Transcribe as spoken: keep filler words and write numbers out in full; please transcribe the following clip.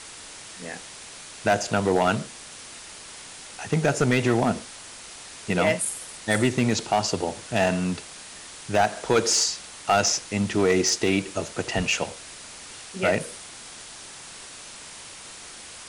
Yeah. That's number one. I think that's a major one. You know, yes. Everything is possible, and that puts us into a state of potential, yes. right?